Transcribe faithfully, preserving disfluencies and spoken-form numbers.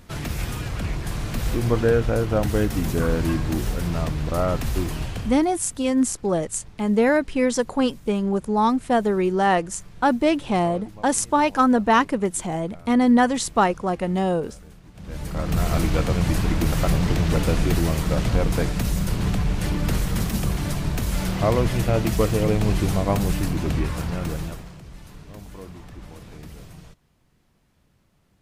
Sumber daya saya sampai tiga ribu enam ratus. Then his skin splits, and there appears a quaint thing with long feathery legs, a big head, a spike on the back of its head, and another spike like a nose. Karena aligator yang bisa digunakan untuk membatasi ruang gerak Vertex. Kalau sisa dikuasai oleh musuh, maka musuh juga biasanya banyak memproduksi Poseidon.